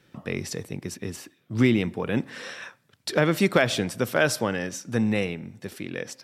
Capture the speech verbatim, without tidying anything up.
based, I think is, is really important. I have a few questions. The first one is the name, the Fee List.